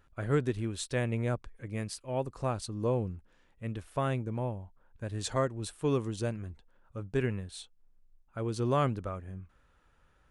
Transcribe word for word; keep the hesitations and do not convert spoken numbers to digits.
I heard that he was standing up against all the class alone and defying them all, that his heart was full of resentment, of bitterness. I was alarmed about him.